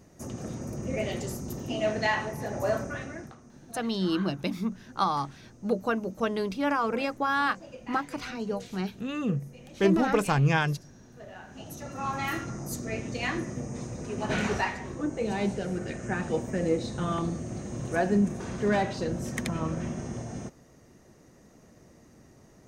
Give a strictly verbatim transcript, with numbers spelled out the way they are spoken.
You're gonna just paint over that with an oil primer. จะมีเหมือนเป็นเอ่อบุคคลบุคคลหนึ่งที่เราเรียกว่ามัคคทายกไหมอืมเป็นผู้ประสานงาน One thing I've done with the crackle finish, um, rather than directions, um,